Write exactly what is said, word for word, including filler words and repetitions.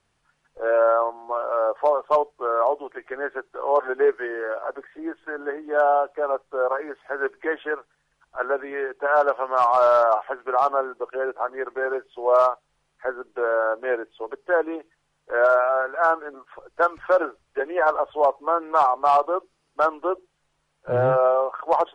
صوت عضوة الكنيسة أورلي ليفي أبكسيس اللي هي كانت رئيس حزب كيشر الذي تآلف مع حزب العمل بقيادة عمير بيرتس وحزب ميرتس. وبالتالي الآن تم فرز جميع الأصوات، من مع مع ضد من ضد. واحد